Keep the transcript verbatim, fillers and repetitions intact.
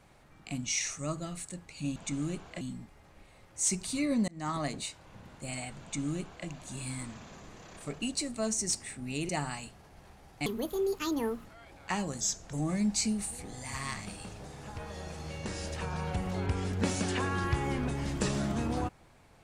and shrug off the pain. Do it again, secure in the knowledge that I've do it again. For each of us is created I, and within me I know I was born to fly.